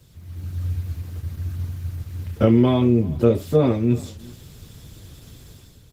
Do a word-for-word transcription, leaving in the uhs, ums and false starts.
among the sons